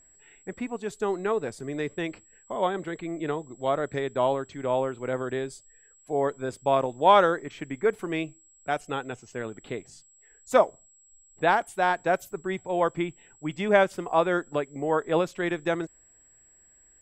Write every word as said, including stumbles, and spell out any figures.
And people just don't know this. I mean, they think, oh, I'm drinking, you know, water. I pay a dollar, two dollars, whatever it is for this bottled water. It should be good for me. That's not necessarily the case. So that's that. That's the brief O R P. We do have some other, like, more illustrative demonstrations.